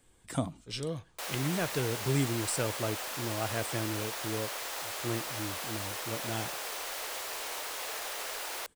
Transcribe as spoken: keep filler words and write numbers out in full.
come. For sure. And you have to believe in yourself. Like, you know, I have family that grew up in Flint and, you know, whatnot.